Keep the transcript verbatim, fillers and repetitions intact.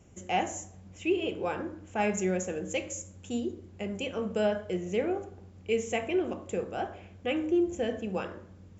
S three eight one five zero seven six P and date of birth is zero is second of October nineteen thirty one